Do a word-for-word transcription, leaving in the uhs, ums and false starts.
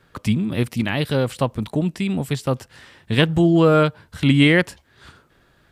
team? Heeft hij een eigen Verstappen punt com team? Of is dat Red Bull uh, gelieerd?